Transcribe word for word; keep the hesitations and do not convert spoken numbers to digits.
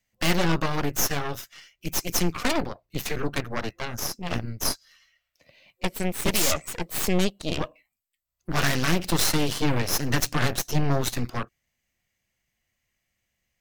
better about itself. It's it's incredible if you look at what it does. Yeah. And it's insidious. It's, it's sneaky. What, what I like to say here is, and that's perhaps the most important,